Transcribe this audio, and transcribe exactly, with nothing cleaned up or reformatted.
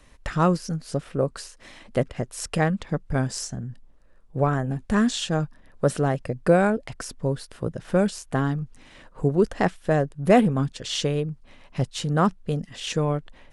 thousands of looks that had scanned her person, while Natasha was like a girl exposed for the first time, who would have felt very much ashamed had she not been assured